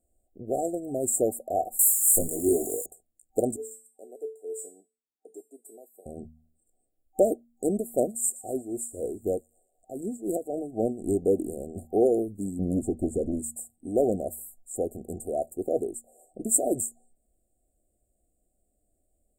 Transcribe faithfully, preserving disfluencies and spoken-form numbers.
walling myself off from the real world. That I'm just another person addicted to my phone. But in defense, I will say that I usually have only one earbud in, or the music is at least low enough so I can interact with others. And besides,